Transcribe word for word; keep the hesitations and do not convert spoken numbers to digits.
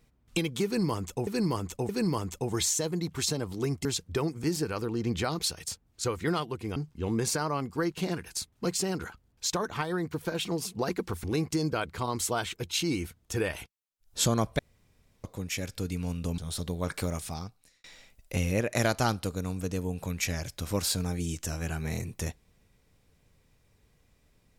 In a given month, given month, given month, over seventy percent of LinkedIners don't visit other leading job sites. So if you're not looking on, you'll miss out on great candidates like Sandra. Start hiring professionals like a prof- linkedin.com slash achieve today. Sono appena al concerto di Mondo, sono stato qualche ora fa e era tanto che non vedevo un concerto, forse una vita veramente.